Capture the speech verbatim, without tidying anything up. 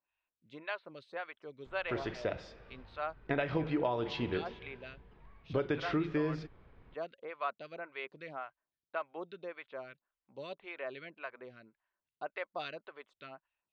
for success. And I hope you all achieve it. But the truth is, ਜਦ ਇਹ ਵਾਤਾਵਰਣ ਵੇਖਦੇ ਹਾਂ ਤਾਂ ਬੁੱਧ ਦੇ ਵਿਚਾਰ ਬਹੁਤ ਹੀ ਰੈਲੀਵੈਂਟ ਲੱਗਦੇ ਹਨ ਅਤੇ ਭਾਰਤ ਵਿੱਚ ਤਾਂ